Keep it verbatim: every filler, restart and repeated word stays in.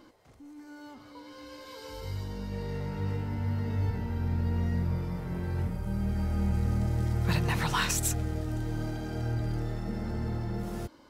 But it never lasts.